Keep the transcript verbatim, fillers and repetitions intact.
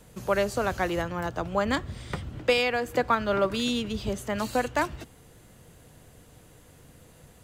Por eso la calidad no era tan buena. Pero este cuando lo vi dije, está en oferta.